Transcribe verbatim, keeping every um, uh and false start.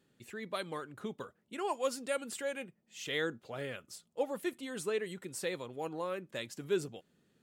three by Martin Cooper. You know what wasn't demonstrated? Shared plans. Over fifty years later, you can save on one line thanks to Visible.